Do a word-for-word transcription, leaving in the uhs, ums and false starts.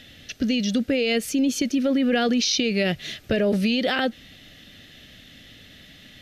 Os pedidos do P S, Iniciativa Liberal e Chega para ouvir a